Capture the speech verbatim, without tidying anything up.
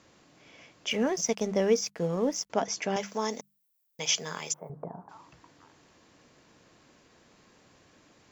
Jurong Secondary School, Sports Drive one, National Eye Centre.